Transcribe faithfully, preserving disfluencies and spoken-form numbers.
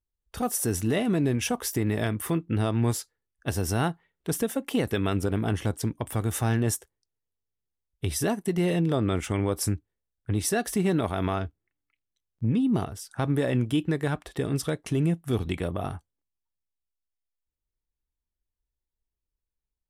trotz des lähmenden Schocks, den er empfunden haben muss, als er sah, dass der verkehrte Mann seinem Anschlag zum Opfer gefallen ist. »Ich sagte dir in London schon, Watson, und ich sag's dir hier noch einmal. Niemals haben wir einen Gegner gehabt, der unserer Klinge würdiger war.«